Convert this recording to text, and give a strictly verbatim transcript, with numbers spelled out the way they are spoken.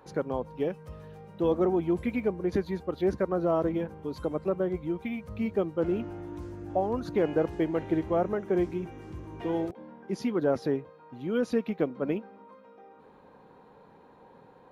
करना होती है। तो अगर वो यूके की कंपनी से चीज़ परचेज करना जा रही है तो इसका मतलब है कि यूके की कंपनी पाउंड्स के अंदर पेमेंट की रिक्वायरमेंट करेगी। तो इसी वजह से यूएसए की कंपनी